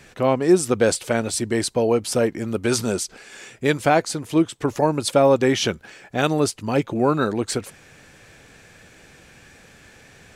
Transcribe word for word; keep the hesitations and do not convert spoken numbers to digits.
dot com is the best fantasy baseball website in the business. In Facts and Flukes Performance Validation, analyst Mike Werner looks at